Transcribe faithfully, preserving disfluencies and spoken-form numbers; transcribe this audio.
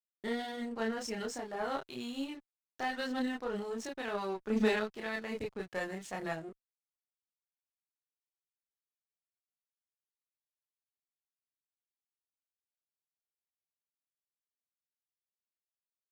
Mm, bueno, sí, uno salado y tal vez me anime por un dulce, pero primero quiero ver la dificultad del salado.